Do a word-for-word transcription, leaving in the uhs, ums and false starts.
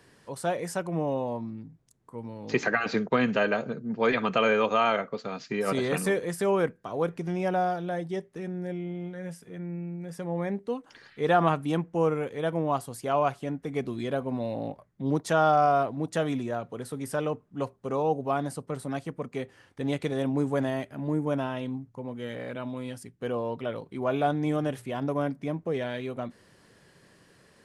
O sea, esa como... Sí, como... sacaban cincuenta, la- podías matar de dos dagas, cosas así, ahora Sí, ya no. ese, ese overpower que tenía la, la Jet en el, en ese, en ese momento era más bien por, era como asociado a gente que tuviera como mucha, mucha habilidad. Por eso quizás los, los pro ocupaban esos personajes porque tenías que tener muy buena, muy buena aim, como que era muy así. Pero claro, igual la han ido nerfeando con el tiempo y ha ido cambiando.